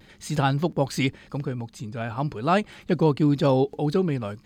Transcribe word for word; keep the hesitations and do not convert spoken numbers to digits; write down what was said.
斯坦福博士，咁佢目前就係坎培拉一個叫做澳洲未來